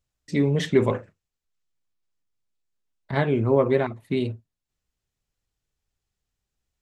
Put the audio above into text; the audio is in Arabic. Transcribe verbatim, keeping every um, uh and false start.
ومش ليفر. هل هو بيلعب في